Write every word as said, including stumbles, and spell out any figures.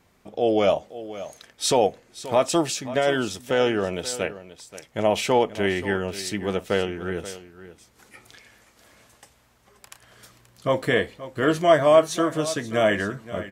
Oh well. Oh well. So, so hot surface igniter is a failure on this thing, and I'll show it to you here and see where the failure is. Okay, there's my hot surface igniter.